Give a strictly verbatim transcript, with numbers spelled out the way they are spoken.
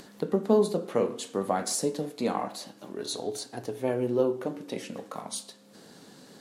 The proposed approach provides state-of-the-art results at a very low computational cost.